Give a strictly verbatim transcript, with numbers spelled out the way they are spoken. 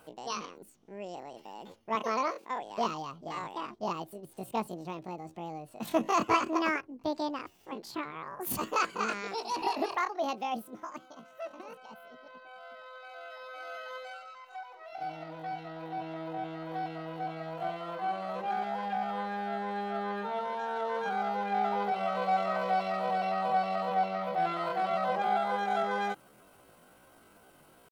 big yeah. hands. Really big. Rachmaninoff? Oh, yeah. Yeah, yeah, yeah. Oh, yeah. Yeah, it's, it's disgusting to try and play those preludes. But not big enough for Charles. Who probably had very small hands. I'm just guessing.